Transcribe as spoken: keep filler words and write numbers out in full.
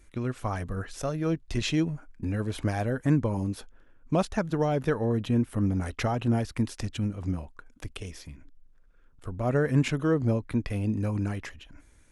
muscular fiber, cellular tissue, nervous matter, and bones must have derived their origin from the nitrogenized constituent of milk, the casein. For butter and sugar of milk contain no nitrogen.